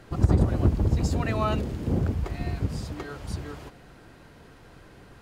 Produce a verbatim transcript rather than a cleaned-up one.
six twenty-one. six twenty-one. And severe, severe.